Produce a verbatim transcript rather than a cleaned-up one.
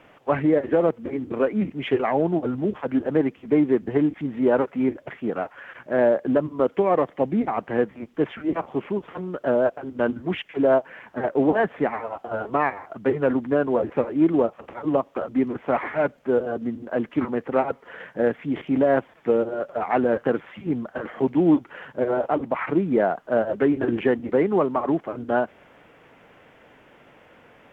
وهي جرت بين الرئيس ميشيل عون والموحد الأمريكي ديفيد هيل في زيارته الأخيرة. آه لم تعرف طبيعة هذه التسوية، خصوصا آه أن المشكلة آه واسعة آه مع بين لبنان وإسرائيل وتتعلق بمساحات آه من الكيلومترات آه في خلاف آه على ترسيم الحدود آه البحرية آه بين الجانبين. والمعروف أن